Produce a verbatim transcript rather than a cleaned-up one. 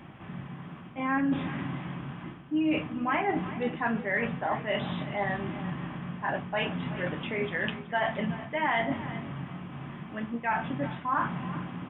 And he might have become very selfish and had a fight for the treasure, but instead, when he got to the top,